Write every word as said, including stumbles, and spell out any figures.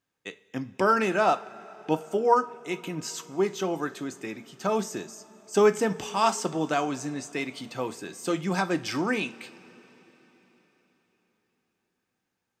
and burn it up before it can switch over to a state of ketosis. So it's impossible that I was in a state of ketosis. So you have a drink